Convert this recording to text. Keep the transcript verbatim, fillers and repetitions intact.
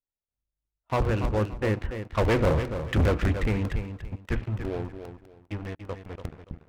Howell was said, however, to have retained different roles, units of metal.